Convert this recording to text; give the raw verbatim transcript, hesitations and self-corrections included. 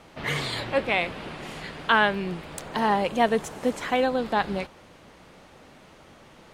Okay. Um, uh, yeah, the, t- the title of that mix